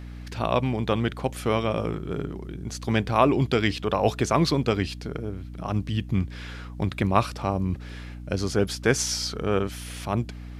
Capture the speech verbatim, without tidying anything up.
haben und dann mit Kopfhörer äh, Instrumentalunterricht oder auch Gesangsunterricht äh, anbieten und gemacht haben. Also selbst das äh, fand